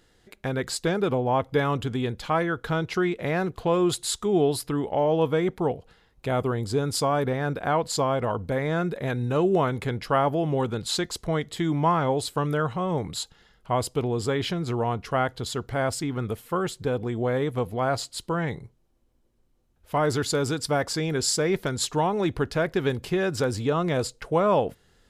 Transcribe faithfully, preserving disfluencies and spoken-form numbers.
and extended a lockdown to the entire country and closed schools through all of April. Gatherings inside and outside are banned, and no one can travel more than six point two miles from their homes. Hospitalizations are on track to surpass even the first deadly wave of last spring. Pfizer says its vaccine is safe and strongly protective in kids as young as twelve.